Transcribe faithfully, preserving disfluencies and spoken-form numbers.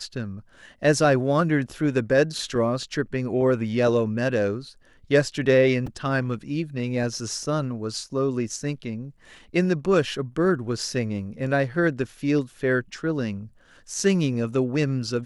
him, as I wandered through the bedstraws, tripping o'er the yellow meadows, yesterday in time of evening, as the sun was slowly sinking. In the bush a bird was singing, and I heard the fieldfare trilling, singing of the whims of